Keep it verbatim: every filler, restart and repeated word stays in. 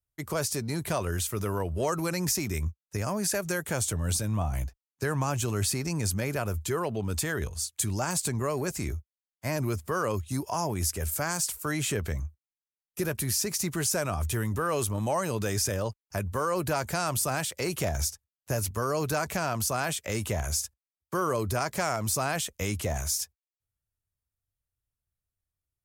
Requested new colors for their award-winning seating, they always have their customers in mind. Their modular seating is made out of durable materials to last and grow with you. And with Burrow, you always get fast, free shipping. Get up to sixty percent off during Burrow's Memorial Day sale at burrow.com slash ACAST. That's burrow.com slash ACAST. burrow.com slash ACAST.